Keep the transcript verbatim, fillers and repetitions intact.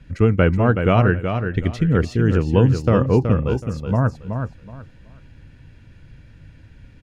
I'm joined by Mark Goddard, Goddard to continue our series of Lone Star Open lists. Mark, Mark, Mark.